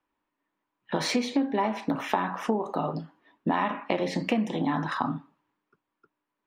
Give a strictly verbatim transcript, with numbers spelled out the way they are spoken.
Racisme blijft nog vaak voorkomen, maar er is een kentering aan de gang.